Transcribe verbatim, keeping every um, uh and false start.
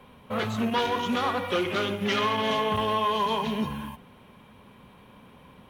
Można tylko dniom.